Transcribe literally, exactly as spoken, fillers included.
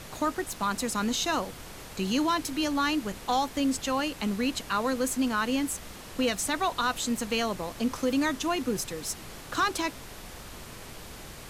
corporate sponsors on the show. Do you want to be aligned with all things Joy and reach our listening audience? We have several options available, including our Joy Boosters. Contact